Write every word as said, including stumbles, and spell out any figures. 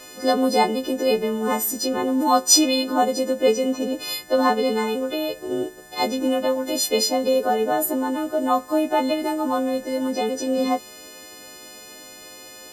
मतलब मुझे जानी किंतु एबे मु आसी माने मु अछि भी घर जेतु प्रेजेंट थिली तो भाबिले नाही गोटे आज दिनटा गोटे स्पेशल डे करबा से मानक न कहि पाले तांको मन होते मु जानि चिन्ह